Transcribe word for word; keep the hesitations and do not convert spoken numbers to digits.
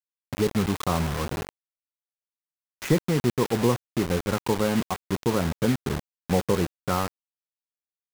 jednoduchá melodie. Všechny tyto oblasti ve zrakovém a sluchovém centru, motorická,